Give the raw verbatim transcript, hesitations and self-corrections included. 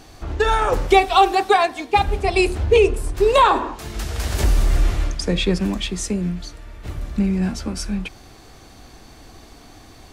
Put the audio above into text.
No! Get on the ground, you capitalist pigs! No! So she isn't what she seems. Maybe that's what's so interesting.